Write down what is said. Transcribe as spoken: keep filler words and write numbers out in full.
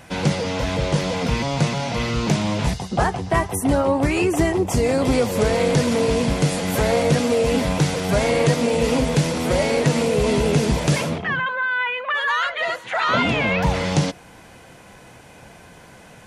But that's no reason to be afraid of me, afraid of me, afraid of me, afraid of me. And I'm lying, but I'm just trying.